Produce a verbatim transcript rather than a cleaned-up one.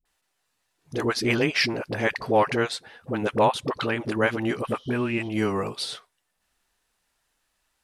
There was elation at the headquarters when the boss proclaimed the revenue of a billion euros.